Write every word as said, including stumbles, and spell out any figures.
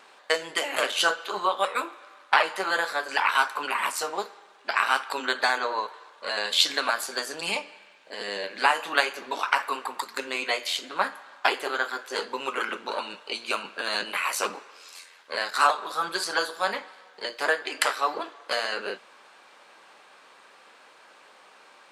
اندحر شطو بقعو اي تبرخت لعقاتكم لحسبوت لعقاتكم لدانو شلمات سلازنيه لايتو لايت بقعاتكم كم كتقلني لايت شلمات اي تبرخت بمدر لبقم يوم نحسبو خمسة سلازخانه تردي كخون